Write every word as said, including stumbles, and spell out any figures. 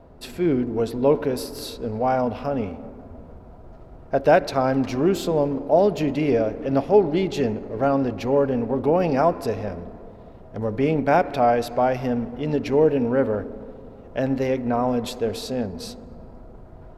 His food was locusts and wild honey. At that time, Jerusalem, all Judea, and the whole region around the Jordan were going out to him and were being baptized by him in the Jordan River, and they acknowledged their sins.